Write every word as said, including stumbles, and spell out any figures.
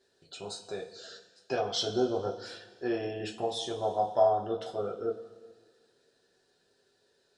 Effectivement, c'était c'était un chef-d'œuvre et je pense qu'il n'y en aura pas un autre. euh,